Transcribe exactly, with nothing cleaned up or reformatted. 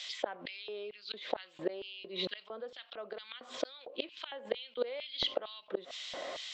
saberes, os fazeres, levando essa programação e fazendo eles próprios